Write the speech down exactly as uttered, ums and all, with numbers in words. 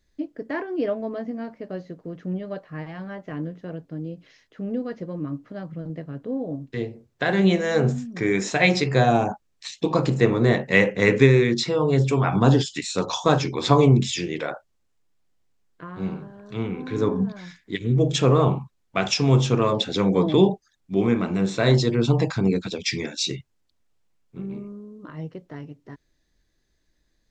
그 따릉이 이런 것만 생각해가지고 종류가 다양하지 않을 줄 알았더니 종류가 제법 많구나 그런 데 가도. 네, 따릉이는 음, 그 사이즈가 똑같기 때문에 애, 애들 체형에 좀 안 맞을 수도 있어. 커가지고 성인 기준이라. 음, 음, 그래서 아, 양복처럼 맞춤옷처럼 어, 자전거도 몸에 맞는 사이즈를 선택하는 게 가장 중요하지. 음, 음, 알겠다, 알겠다.